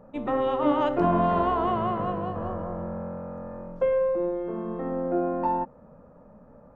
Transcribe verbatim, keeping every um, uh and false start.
bata.